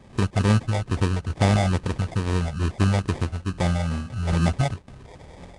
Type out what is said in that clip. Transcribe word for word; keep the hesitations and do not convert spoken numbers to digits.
referencia que se le empezaron a los procesos de, de firma que se ejecutan en, en el Mazar.